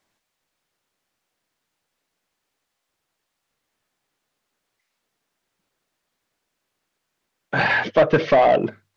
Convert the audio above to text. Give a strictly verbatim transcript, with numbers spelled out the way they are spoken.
Fate fall.